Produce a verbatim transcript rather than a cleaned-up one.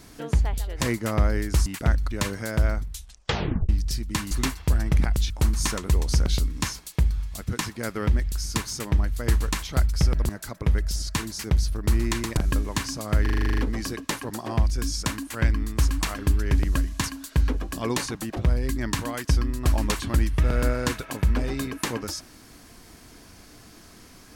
Hey guys, back Joe here. To be Luke Brand-Catch on Celador Sessions. I put together a mix of some of my favourite tracks, a couple of exclusives for me, and alongside music from artists and friends I really rate. I'll also be playing in Brighton on the twenty-third of May for the